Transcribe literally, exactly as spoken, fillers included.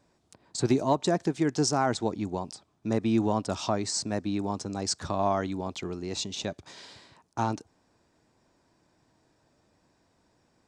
So the object of your desire is what you want. Maybe you want a house, maybe you want a nice car, you want a relationship. And